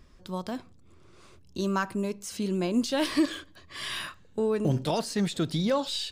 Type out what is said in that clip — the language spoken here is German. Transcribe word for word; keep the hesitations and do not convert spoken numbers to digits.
worden. Ich mag nicht zu viele Menschen. Und, und trotzdem studierst